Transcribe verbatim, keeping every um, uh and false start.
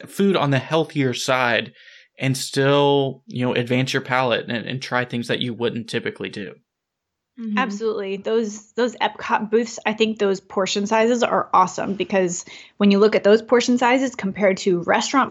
food on the healthier side and still, you know, advance your palate and, and try things that you wouldn't typically do. Mm-hmm. Absolutely. Those those Epcot booths, I think those portion sizes are awesome because when you look at those portion sizes compared to restaurant